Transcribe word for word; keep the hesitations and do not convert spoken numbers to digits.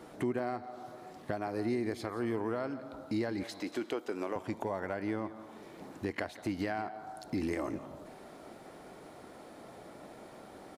Agricultura, Ganadería y Desarrollo Rural y al Instituto Tecnológico Agrario de Castilla y León.